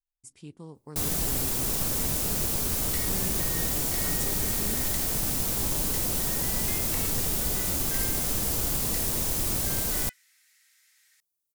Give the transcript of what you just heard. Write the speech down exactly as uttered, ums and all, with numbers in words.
people or